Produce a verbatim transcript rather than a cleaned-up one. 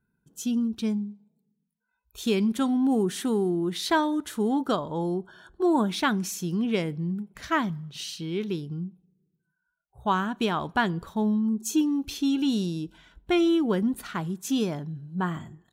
经针。田中木树烧刍狗，陌上行人看石林。华表半空惊霹雳，碑文才见满